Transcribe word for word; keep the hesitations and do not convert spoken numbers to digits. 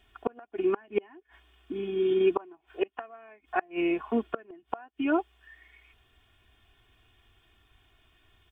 escuela primaria y bueno, estaba eh, justo en el patio.